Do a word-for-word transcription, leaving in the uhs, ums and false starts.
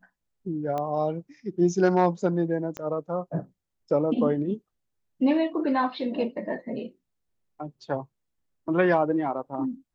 यार, इसलिए मैं ऑप्शन नहीं देना चाह रहा था। चलो कोई नहीं। नहीं, मेरे को बिना ऑप्शन के पता था ये। अच्छा, मतलब याद नहीं आ रहा था।